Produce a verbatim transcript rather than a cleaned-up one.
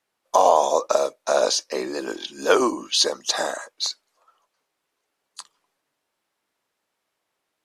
All of us a little low sometimes.